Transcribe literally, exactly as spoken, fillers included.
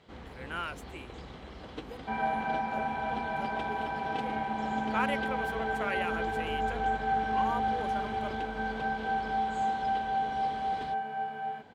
घृणा अस्ति। कार्यक्रमसुरक्षायाः विषये च आपोषणं कर्तुम्